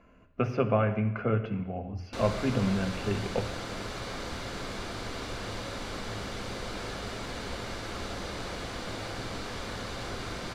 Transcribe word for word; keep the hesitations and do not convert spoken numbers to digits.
The surviving curtain walls are predominantly of